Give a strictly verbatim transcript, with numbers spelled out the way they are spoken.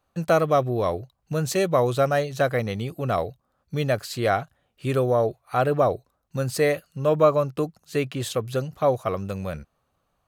Enter बाबुआव मोनसे बावजानाय जागायनायनि उनाव मीनाक्षीआ हिर'आव आरोबाव मोनसे नवागन्तुक जैकी श्र'फजों फाव खालामदोंमोन।